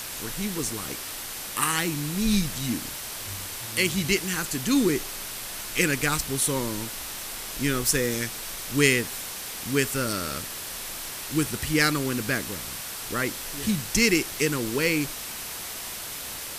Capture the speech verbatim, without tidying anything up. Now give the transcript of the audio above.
where he was like, I need you. And he didn't have to do it in a gospel song, you know what I'm saying, with with uh with the piano in the background, right? Yeah. He did it in a way